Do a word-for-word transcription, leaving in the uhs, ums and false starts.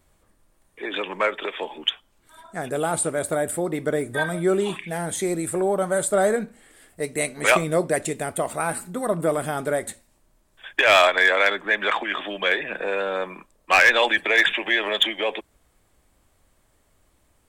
is dat wat mij betreft wel goed. Ja, de laatste wedstrijd voor die break wonnen jullie na een serie verloren wedstrijden. Ik denk misschien ja. ook dat je het daar toch graag door had willen gaan direct. Ja, nee, uiteindelijk neem je daar een goede gevoel mee. Um, maar in al die breaks proberen we natuurlijk wel te